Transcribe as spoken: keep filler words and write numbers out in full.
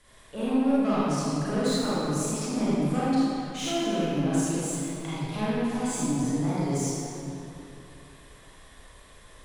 Anyone advancing close quarters sitting men in front, shouldering muskets and carrying fastenings and ladders.